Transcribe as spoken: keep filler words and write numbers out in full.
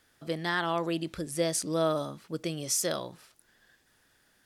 and not already possess love within yourself.